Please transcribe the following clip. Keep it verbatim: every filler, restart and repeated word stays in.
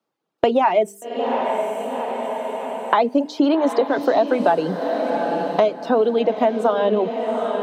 But yeah, it's, I think cheating is different for everybody. It totally depends on